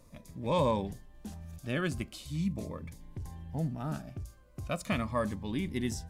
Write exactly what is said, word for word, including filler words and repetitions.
Whoa, there is the keyboard. Oh my. That's kind of hard to believe. It is